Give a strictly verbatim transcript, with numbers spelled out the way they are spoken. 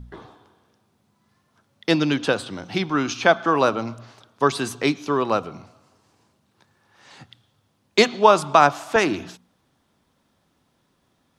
in the New Testament. Hebrews chapter eleven, verses eight through eleven. It was by faith